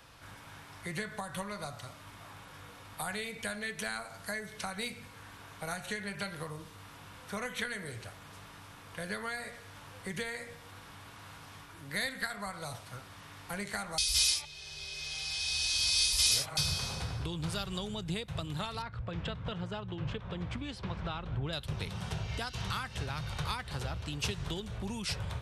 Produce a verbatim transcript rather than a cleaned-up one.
इथे पाठवलं जातं आणि त्यांना इथल्या काही स्थानिक राजकीय नेत्यांकडून संरक्षणे मिळतात. त्याच्यामुळे इथे गैरकारभार जास्त आणि कारभार. दोन हजार नऊ मध्ये पंधरा लाख पंच्याहत्तर हजार दोनशे पंचवीस मतदार धुळ्यात होते. त्यात आठ लाख आठ हजार तीनशे दोन पुरुष